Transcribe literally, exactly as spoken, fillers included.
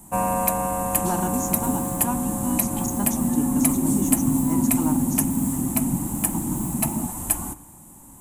Les revistes electròniques estan subjectes als mateixos criteris que la resta.